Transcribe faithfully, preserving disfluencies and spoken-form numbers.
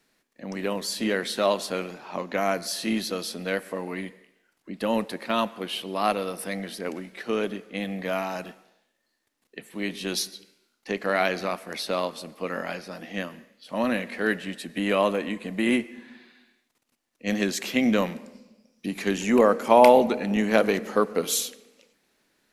and we don't see ourselves as how God sees us, and therefore we, we don't accomplish a lot of the things that we could in God if we just take our eyes off ourselves and put our eyes on Him. So I want to encourage you to be all that you can be in His kingdom, because you are called and you have a purpose.